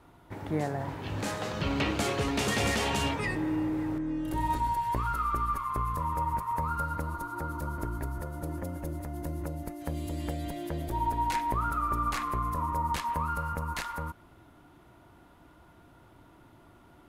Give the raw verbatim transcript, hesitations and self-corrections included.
Kialah.